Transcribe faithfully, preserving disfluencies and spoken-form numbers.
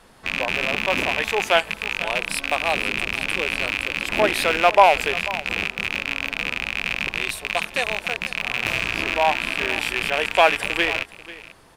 Bon, mais là, pas ça réchauffe, hein. Ouais, c'est pas grave, tout, tout, tout, je crois qu'ils sont là-bas en fait. Et ils sont par terre en fait. Je sais pas, j'arrive pas à les trouver.